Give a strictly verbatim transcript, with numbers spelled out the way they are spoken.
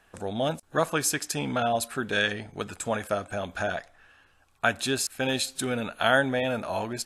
several months, roughly sixteen miles per day with the twenty-five pound pack. I just finished doing an Ironman in August